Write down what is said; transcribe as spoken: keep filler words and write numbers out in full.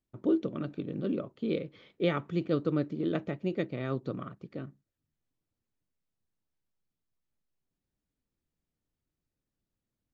La poltrona chiudendo gli occhi e e applichi automati la tecnica che è automatica.